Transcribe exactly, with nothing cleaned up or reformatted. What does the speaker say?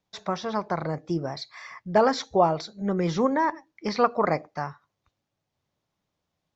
respostes alternatives, de les quals només una és la correcta.